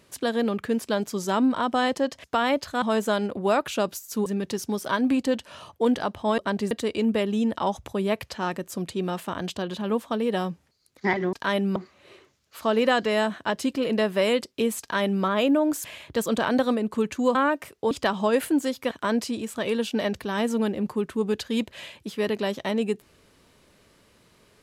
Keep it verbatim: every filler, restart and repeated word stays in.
Künstlerinnen und Künstlern zusammenarbeitet, bei Trauhäusern Workshops zu Antisemitismus anbietet und ab heute Antisemite in Berlin auch Projekttage zum Thema veranstaltet. Hallo, Frau Leder. Hallo. Ein Frau Leder, der Artikel in der Welt ist ein Meinungs-, das unter anderem in Kulturtag und da häufen sich anti-israelischen Entgleisungen im Kulturbetrieb. Ich werde gleich einige